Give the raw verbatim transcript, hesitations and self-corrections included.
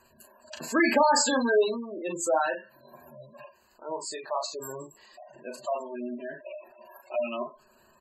Free costume ring inside. I don't see a costume ring. That's probably in here. I don't know.